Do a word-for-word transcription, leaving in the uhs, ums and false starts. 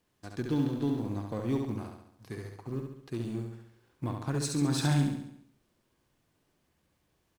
なってどんどんどんどん仲が良くなってくるっていう、まあカリスマ社員